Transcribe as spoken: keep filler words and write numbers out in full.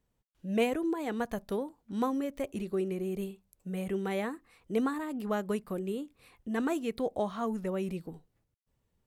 Meru maya matatũ maumĩte irigũ-inĩ rĩrĩ. Meru maya nĩ ma rangi wa ngoikoni na maigĩtwo o hau thĩ wa irigũ.